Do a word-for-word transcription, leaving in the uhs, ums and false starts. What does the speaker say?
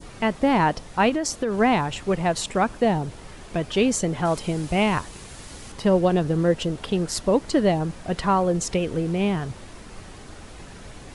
At that, Idas the rash would have struck them, but Jason held him back, till one of the merchant kings spoke to them, a tall and stately man.